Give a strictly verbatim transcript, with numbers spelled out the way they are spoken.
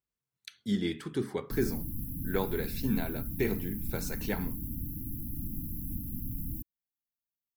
Il est toutefois présent lors de la finale perdue face à Clermont.